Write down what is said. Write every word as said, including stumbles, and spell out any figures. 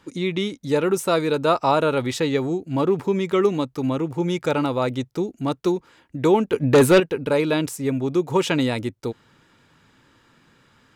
ಇಡಿ ಎರಡು ಸಾವಿರದ ಆರರ ವಿಷಯವು ಮರುಭೂಮಿಗಳು ಮತ್ತು ಮರುಭೂಮೀಕರಣವಾಗಿತ್ತು ಮತ್ತು ಡೋಂಟ್ ಡೆಸರ್ಟ್ ಡ್ರೈಲ್ಯಾಂಡ್ಸ್ ಎಂಬುದು ಘೋಷಣೆಯಾಗಿತ್ತು.